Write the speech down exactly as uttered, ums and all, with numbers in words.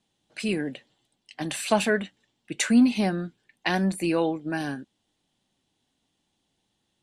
appeared and fluttered between him and the old man.